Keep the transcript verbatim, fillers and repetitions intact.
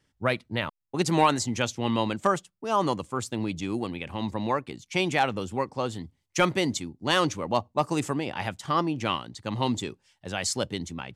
right now. We'll get to more on this in just one moment. First, we all know the first thing we do when we get home from work is change out of those work clothes and jump into loungewear. Well, luckily for me, I have Tommy John to come home to as I slip into my